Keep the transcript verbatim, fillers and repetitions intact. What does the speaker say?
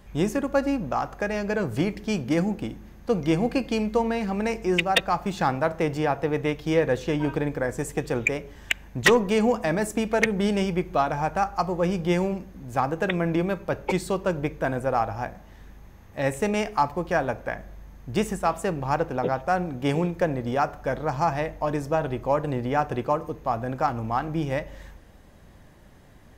ये स्वरूपा जी, बात करें अगर वीट की, गेहूं की, तो गेहूं की कीमतों में हमने इस बार काफ़ी शानदार तेजी आते हुए देखी है रशिया यूक्रेन क्राइसिस के चलते। जो गेहूं एमएसपी पर भी नहीं बिक पा रहा था, अब वही गेहूं ज़्यादातर मंडियों में पच्चीस सौ तक बिकता नज़र आ रहा है। ऐसे में आपको क्या लगता है, जिस हिसाब से भारत लगातार गेहूं का निर्यात कर रहा है और इस बार रिकॉर्ड निर्यात, रिकॉर्ड उत्पादन का अनुमान भी है,